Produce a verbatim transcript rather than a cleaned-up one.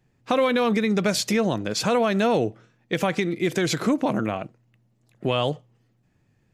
How do I know I'm getting the best deal on this? How do I know if I can, if there's a coupon or not? Well,